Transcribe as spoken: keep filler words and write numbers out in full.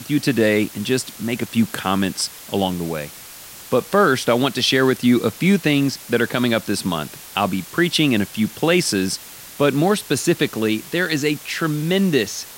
with you today and just make a few comments along the way. But first, I want to share with you a few things that are coming up this month. I'll be preaching in a few places, but more specifically, there is a tremendous